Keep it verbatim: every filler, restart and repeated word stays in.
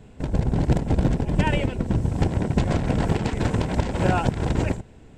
I can't even. Yeah.